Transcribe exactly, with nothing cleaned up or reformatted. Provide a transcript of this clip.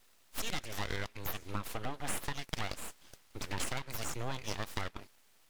Viele dieser Arten sind Morphologus selektärs und überschreiben sich nur in ihrer Färbung.